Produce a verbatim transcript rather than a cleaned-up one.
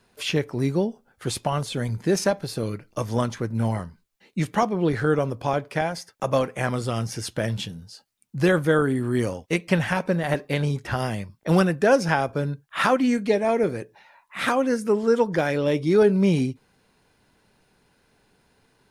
Schick Legal for sponsoring this episode of Lunch with Norm. You've probably heard on the podcast about Amazon suspensions. They're very real. It can happen at any time. And when it does happen, how do you get out of it? How does the little guy like you and me